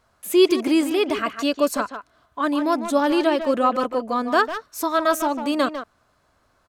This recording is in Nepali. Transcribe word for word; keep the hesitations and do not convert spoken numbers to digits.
सिट ग्रिजले ढाकिएको छ अनि म जलिरहेको रबरको गन्ध सहन सक्दिनँ।